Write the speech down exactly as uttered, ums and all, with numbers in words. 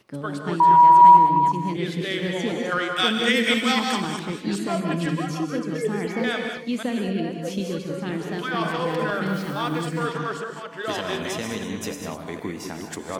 各位欢迎大家参与今天的实时热线，我们的热线电话号码是一三零零七九九三二三一三零零七九九三二三，欢迎大家分享您的分享。接下来我们先为您简要回顾一下主要的